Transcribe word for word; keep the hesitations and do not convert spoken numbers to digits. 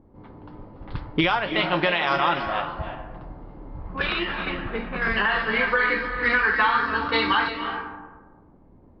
You gotta think I'm gonna add on to that. Please, Ashley, you're breaking three hundred dollars in this game, I